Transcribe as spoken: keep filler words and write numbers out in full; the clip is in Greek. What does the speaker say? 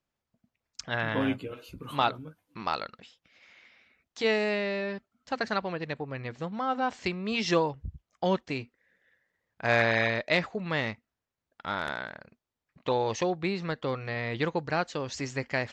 Μπορεί και όχι, προχωράμε. Μάλλον όχι. Και θα τα ξαναπούμε την επόμενη εβδομάδα. Θυμίζω ότι ε, έχουμε ε, το showbiz με τον ε, Γιώργο Μπράτσο στις δεκαεφτά